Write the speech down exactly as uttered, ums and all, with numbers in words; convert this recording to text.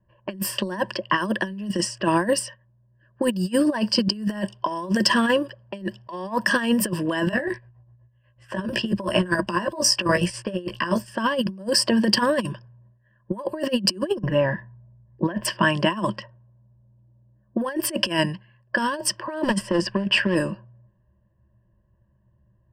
and slept out under the stars? Would you like to do that all the time in all kinds of weather? Some people in our Bible story stayed outside most of the time. What were they doing there? Let's find out. Once again, God's promises were true.